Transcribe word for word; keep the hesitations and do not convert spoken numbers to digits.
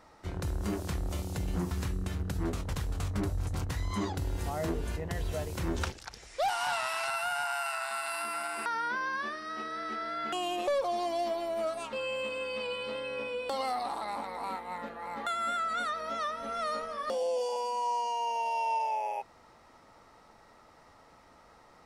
Marley, dinner's ready.